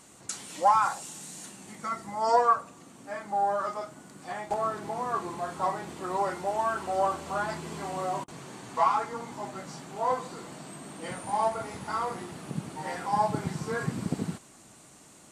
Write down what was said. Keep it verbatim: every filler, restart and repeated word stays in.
Why? Because more and more of the tank, more and more of them are coming through, and more and more fracking oil. Volume of explosives in Albany County and Albany City